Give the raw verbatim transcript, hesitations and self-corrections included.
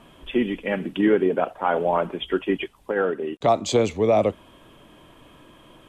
strategic ambiguity about Taiwan to strategic clarity. Cotton says without a